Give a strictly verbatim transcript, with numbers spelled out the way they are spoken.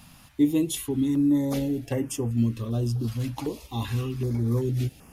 Events for many types of motorized vehicle are held on the road.